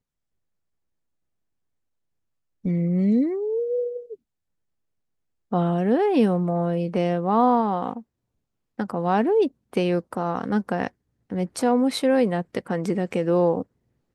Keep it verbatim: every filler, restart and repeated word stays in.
うーん、悪い思い出は、なんか悪いっていうか、なんかめっちゃ面白いなって感じだけど、